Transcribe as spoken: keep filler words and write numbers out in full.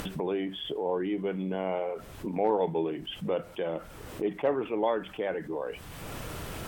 beliefs or even uh, moral beliefs, but uh, it covers a large category.